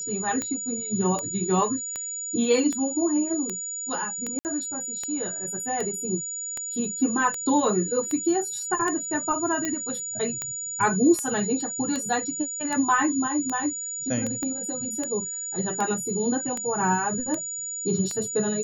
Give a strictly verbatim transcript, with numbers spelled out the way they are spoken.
tem vários tipos de, jo- de jogos, e eles vão morrendo. Tipo, a primeira vez que eu assistia essa série, assim, que, que matou, eu fiquei assustada, fiquei apavorada, e depois aí, aguça na gente a curiosidade de querer mais, mais, mais, e para ver quem vai ser o vencedor. Aí já tá na segunda temporada, e a gente está esperando aí